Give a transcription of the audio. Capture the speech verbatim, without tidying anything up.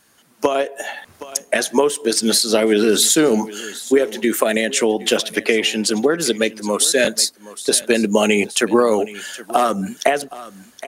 But as most businesses, I would assume, we have to do financial justifications. And where does it make the most sense to spend money to grow? Um, as